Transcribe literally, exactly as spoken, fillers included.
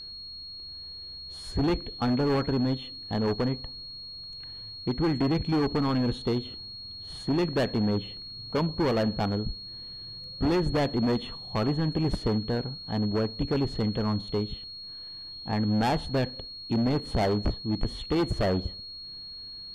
Select underwater image and open it. It will directly open on your stage. Select that image, come to Align panel, place that image horizontally center and vertically center on stage, and match that image size with the stage size.